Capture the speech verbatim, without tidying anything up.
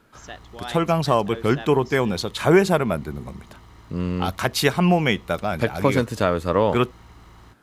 그 철강 사업을 별도로 떼어내서 자회사를 만드는 겁니다. 음. 아, 같이 한 몸에 있다가 백 퍼센트 자회사로. 그렇,